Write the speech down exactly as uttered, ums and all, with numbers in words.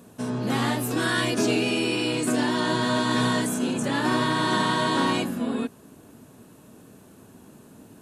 That's my Jesus, He died for